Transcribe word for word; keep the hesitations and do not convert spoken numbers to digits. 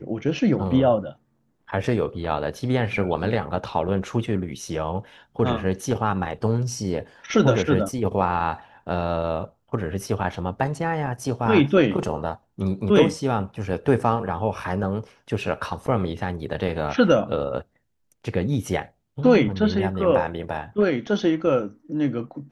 我觉得是有必要嗯，的。还是有必要的。即便是我们两个讨论出去旅行，或者嗯，是计划买东西，是的，或者是的，是计划呃，或者是计划什么搬家呀，计划对对各种的，你你都对，希望就是对方，然后还能就是 confirm 一下你的这个是的。呃这个意见。嗯，对，这是一明白明白个，明白。对，这是一个那个